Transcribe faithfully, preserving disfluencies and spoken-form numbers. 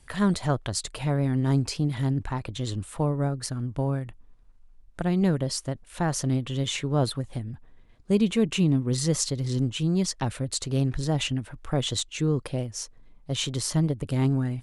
Count helped us to carry our nineteen hand packages and four rugs on board, but I noticed that, fascinated as she was with him, Lady Georgina resisted his ingenious efforts to gain possession of her precious jewel case as she descended the gangway.